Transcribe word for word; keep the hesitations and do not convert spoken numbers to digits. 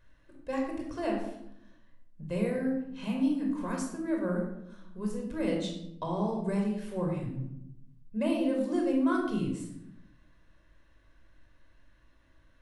Back at the cliff, there, hanging across the river, was a bridge all ready for him, made of living monkeys.